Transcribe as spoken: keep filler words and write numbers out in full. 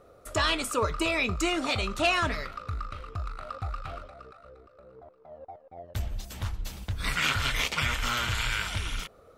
Dinosaur daring do had encountered.